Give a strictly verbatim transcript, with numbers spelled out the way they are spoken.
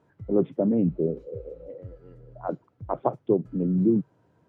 logicamente eh, ha, ha fatto negli ultimi